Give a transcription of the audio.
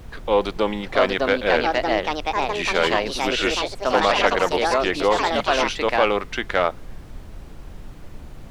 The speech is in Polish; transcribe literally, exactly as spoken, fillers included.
Od Dominikanie kropka pe el. Dzisiaj usłyszysz Tomasza Grabowskiego i Krzysztofa Lorczyka.